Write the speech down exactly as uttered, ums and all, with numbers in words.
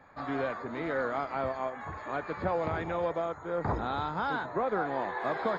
Do that to me, or I, I, I'll, I'll have to tell what I know about uh, uh-huh. his brother-in-law. Of course.